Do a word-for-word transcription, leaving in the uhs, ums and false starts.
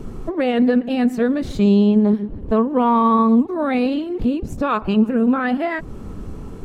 Random answer machine. The wrong brain keeps talking through my head.